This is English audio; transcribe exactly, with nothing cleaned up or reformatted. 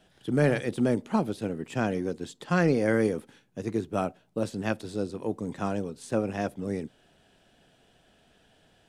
It's a main, it's a main profit center for China. You've got this tiny area of, I think it's about less than half the size of Oakland County with seven and a half million